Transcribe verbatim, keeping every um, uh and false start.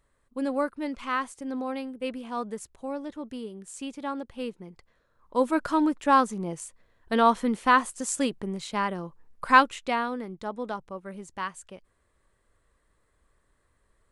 When the workmen passed in the morning, they beheld this poor little being seated on the pavement, overcome with drowsiness, and often fast asleep in the shadow, crouched down and doubled up over his basket.